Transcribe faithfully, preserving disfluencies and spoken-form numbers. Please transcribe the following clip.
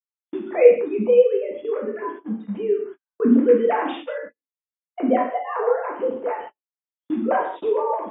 He prayed for you daily as he was accustomed to do when you lived at Ashford. And at the hour of his death, he blessed you all